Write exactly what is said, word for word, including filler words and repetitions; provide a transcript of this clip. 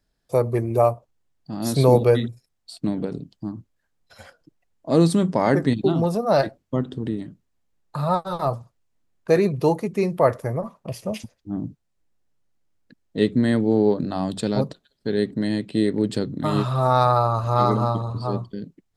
बिल्ला। हाँ स्नोबेल। स्नोबेल। स्नोबेल हाँ। और उसमें पार्ट भी है देखो ना, मुझे ना, एक पार्ट थोड़ी है। हाँ, करीब दो की तीन पार्ट थे ना उसमें। हाँ एक में वो नाव और चलाता है, फिर एक में है कि वो झग ये हाँ हाँ झगड़ों में हाँ फंस हाँ। जाता है।